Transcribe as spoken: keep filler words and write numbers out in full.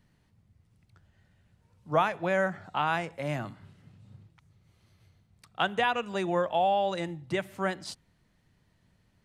Right where I am. Undoubtedly, we're all in different